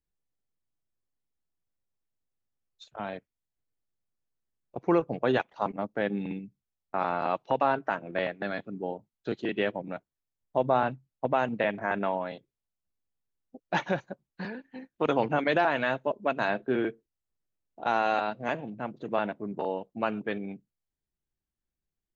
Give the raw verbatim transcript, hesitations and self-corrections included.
ใช่แล้วพูดแล้วผมก็อยากทำนะเป็นอ่าพ่อบ้านต่างแดนได้ไหมคุณโบช่วยคิดไอเดียผมหน่อยพ่อบ้านพ่อบ้านแดนฮานอย แต่ผมทำไม่ได้นะเพราะปัญหาคืออ่างานผมทำปัจจุบันนะคุณโบมันเป็น